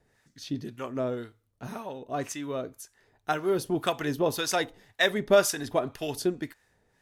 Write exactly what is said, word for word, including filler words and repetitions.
she did not know how I T worked. And we're a small company as well. So it's like every person is quite important because